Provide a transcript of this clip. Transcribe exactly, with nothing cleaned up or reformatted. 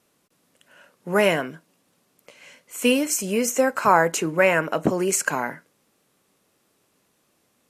Ram. Thieves used their car to ram a police car.